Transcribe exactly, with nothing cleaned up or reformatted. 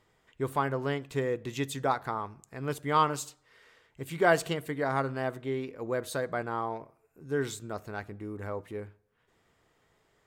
you'll find a link to Digitsu dot com. And let's be honest, if you guys can't figure out how to navigate a website by now, there's nothing I can do to help you.